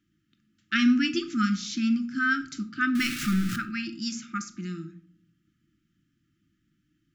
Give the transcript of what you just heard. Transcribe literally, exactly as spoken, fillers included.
I'm waiting for Shanika to come back from Parkway East Hospital.